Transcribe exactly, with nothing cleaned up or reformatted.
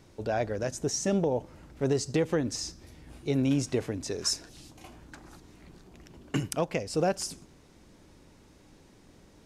dagger. That's the symbol for this difference in these differences. Okay, so that's